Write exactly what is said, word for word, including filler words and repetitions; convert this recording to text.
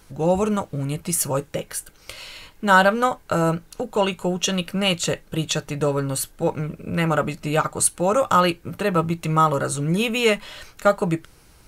govorno unijeti svoj tekst. Naravno, ukoliko učenik neće pričati dovoljno sporo, ne mora biti jako sporo, ali treba biti malo razumljivije kako bi